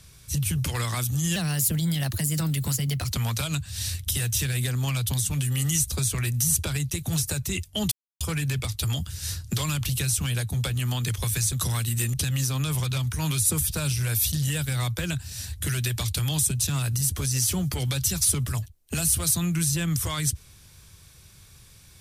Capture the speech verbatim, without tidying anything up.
pour leur avenir, souligne la présidente du conseil départemental, qui attire également l'attention du ministre sur les disparités constatées entre les départements dans l'implication et l'accompagnement des professeurs. Coralie Denis, la mise en œuvre d'un plan de sauvetage de la filière et rappelle que le département se tient à disposition pour bâtir ce plan. La soixante-douzième foire